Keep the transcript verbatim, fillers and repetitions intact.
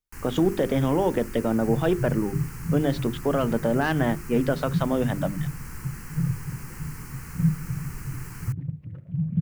Kas uute tehnoloogiatega nagu Hyperloop õnnestuks korraldada Lääne- ja Ida-Saksamaa ühendamine?